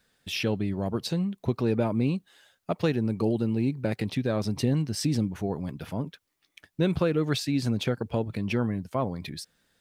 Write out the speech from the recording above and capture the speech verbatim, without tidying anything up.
Shelby Robertson. Quickly about me. I played in the Golden League back in two thousand ten, the season before it went defunct. Then played overseas in the Czech Republic and Germany the following two seasons.